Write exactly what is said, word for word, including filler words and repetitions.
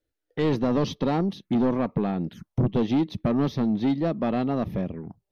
És de dos trams i dos replans, protegits per una senzilla barana de ferro.